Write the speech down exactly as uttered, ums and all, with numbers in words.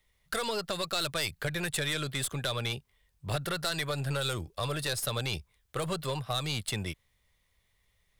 అక్రమ తవ్వకాలపై కఠిన చర్యలు తీసుకుంటామని, భద్రతా నిబంధనలు అమలు చేస్తామని ప్రభుత్వం హామీ ఇచ్చింది.